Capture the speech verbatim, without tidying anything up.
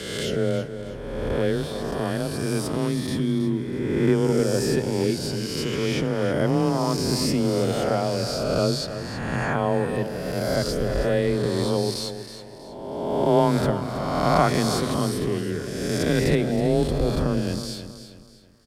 uh, players lineup is going to be a little bit of a sit and wait situation where everyone wants to see what Astralis does, how it affects the play, the results, long term. I'm talking six months to a year. It's going to take multiple tournaments